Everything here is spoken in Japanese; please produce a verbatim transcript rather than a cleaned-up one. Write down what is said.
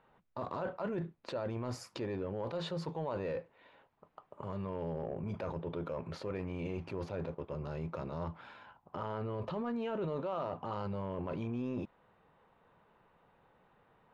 あ、ああるっちゃありますけれども、私はそこまで、あの、見たことというか、それに影響されたことはないかな。あの、たまにあるのが、あの、まあ、移民